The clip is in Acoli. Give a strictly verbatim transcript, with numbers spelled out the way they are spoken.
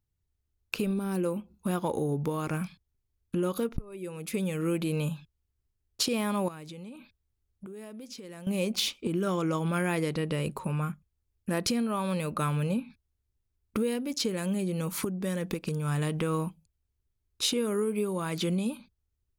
ki malo weko o bota lokke pe oyumo cwinyo Rudy-ni. Ci en owaco ni dwe abicel angec iloko lok marac adada i koma. Latin romo-ni ogamo ni dwe abicel angec no pud bene pe kinywala do. Ci Rudy owaco ni